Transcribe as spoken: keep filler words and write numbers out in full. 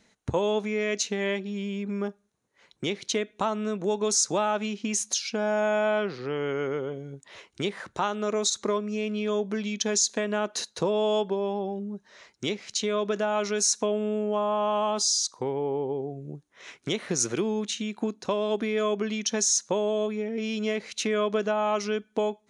Powiecie im, niech Cię Pan błogosławi i strzeże. Niech Pan rozpromieni oblicze swe nad Tobą. Niech Cię obdarzy swą łaską. Niech zwróci ku Tobie oblicze swoje i niech Cię obdarzy pokojem.